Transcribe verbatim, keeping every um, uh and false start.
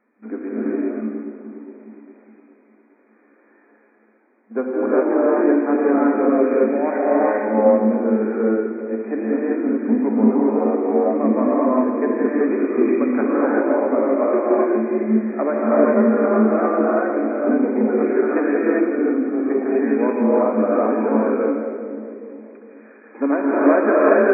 Das Erkenntnis zugebunden, man kann aber ich dann heißt es weiter